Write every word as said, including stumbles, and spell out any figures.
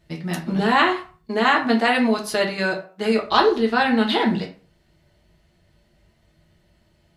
gick med på det. Nej, nej, men däremot så är det ju, det har ju aldrig varit någon hemlig.